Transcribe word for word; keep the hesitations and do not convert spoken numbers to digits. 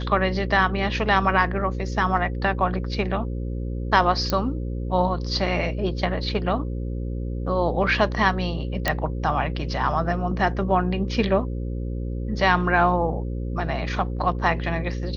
করে, যেটা আমি আসলে আমার আগের অফিসে আমার একটা কলিগ ছিল তাবাসসুম, ও হচ্ছে এইচআর এ ছিল। তো ওর সাথে আমি এটা করতাম আর কি, যে আমাদের মধ্যে এত বন্ডিং ছিল যে আমরাও মানে সব কথা একজন একজনের কাছে